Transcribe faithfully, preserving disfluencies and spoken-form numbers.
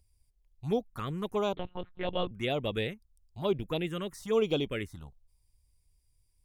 মোক কাম নকৰা এটা নলচীয়া বাল্ব দিয়াৰ বাবে মই দোকানীজনক চিঞৰি গালি পাৰিছিলোঁ।